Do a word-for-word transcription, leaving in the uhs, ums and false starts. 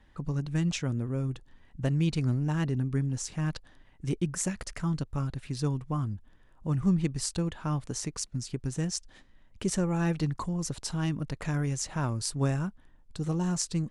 couple adventure on the road, than meeting a lad in a brimless hat, the exact counterpart of his old one, on whom he bestowed half the sixpence he possessed, Kiss arrived in course of time at the carrier's house, where, to the lasting